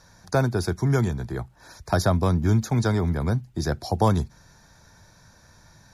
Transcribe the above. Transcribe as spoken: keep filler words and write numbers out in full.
다는 뜻을 분명히 했는데요. 다시 한번 윤 총장의 운명은 이제 법원이